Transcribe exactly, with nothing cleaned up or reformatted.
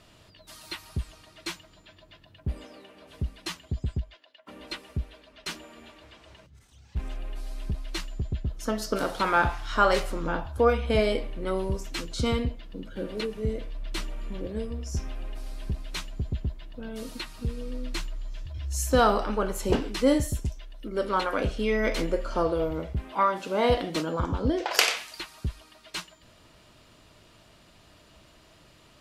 So I'm just going to apply my highlight from my forehead, nose, and chin. And put a little bit on the nose. Right here. So I'm going to take this lip liner right here in the color Orange Red. I'm going to line my lips.